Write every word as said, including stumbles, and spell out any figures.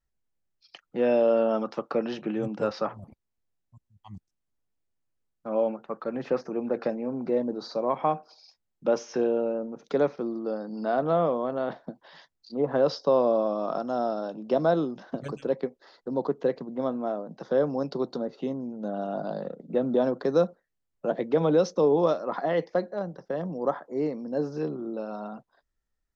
يا ما تفكرنيش باليوم ده، انت صح. اه ما تفكرنيش يا اسطى، اليوم ده كان يوم جامد الصراحة. بس آه، المشكلة في ال... ان انا وانا ميها يا اسطى، انا الجمل كنت راكب. يوم ما كنت راكب الجمل مع انت فاهم، وانتوا كنتوا ماشيين آه، جنبي يعني وكده. راح الجمل يا اسطى، وهو راح قاعد فجأة انت فاهم، وراح ايه منزل